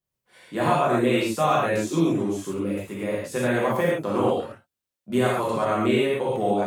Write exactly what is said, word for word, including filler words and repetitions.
Jag har varit med i stadens ungdomsfullmäktige sedan jag var femton år. Vi har fått vara med och påverka